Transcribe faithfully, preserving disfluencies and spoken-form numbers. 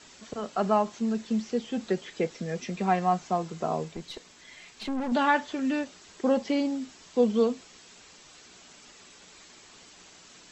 adı altında kimse süt de tüketmiyor. Çünkü hayvansal gıda olduğu için. Şimdi burada her türlü protein tozu,